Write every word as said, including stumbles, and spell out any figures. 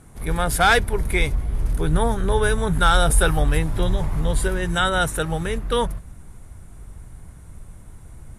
¿Qué más hay? Porque pues no, no vemos nada hasta el momento, no, no se ve nada hasta el momento.